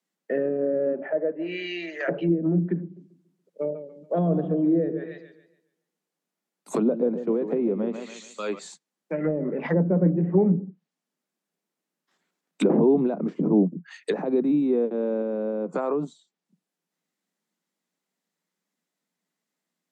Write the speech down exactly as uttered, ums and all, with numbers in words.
آه الحاجة دي أكيد ممكن آه, آه نشويات. كلها نشويات هي، ماشي كويس تمام. الحاجة بتاعتك دي لحوم؟ لحوم؟ لا مش لحوم. الحاجة دي آه فيها رز؟